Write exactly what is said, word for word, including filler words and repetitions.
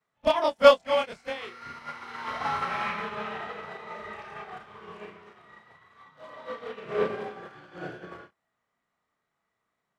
Bartlesville's going to state.